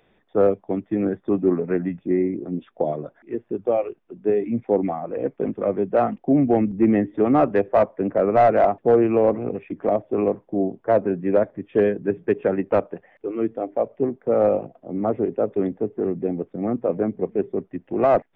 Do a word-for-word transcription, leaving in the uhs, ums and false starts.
să continue studiul religiei în școală. Este doar de informare pentru a vedea cum vom dimensiona de fapt încadrarea școlilor și claselor cu cadre didactice de specialitate. Să nu uităm faptul că în majoritatea unităților de învățământ avem profesori titulari